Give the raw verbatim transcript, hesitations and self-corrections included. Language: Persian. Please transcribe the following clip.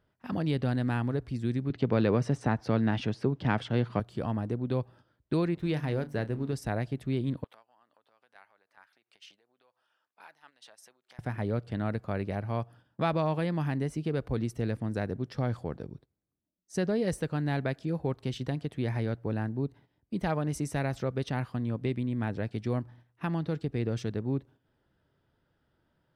همان یه دانه مأمور پیزوری بود که با لباس صد سال نشسته و کفش‌های خاکی آمده بود و دوری توی حیاط زده بود و سرک توی این اتاق و آن اتاق در حال تخریب کشیده بود و بعد هم نشسته بود کف حیاط کنار کارگرها و با آقای مهندسی که به پلیس تلفن زده بود چای خورده بود. صدای استکان نلبکی و هورد کشیدن که توی حیاط بلند بود می توانستی سرت را بچرخانی و ببینی مدرک جرم همانطور که پیدا شده بود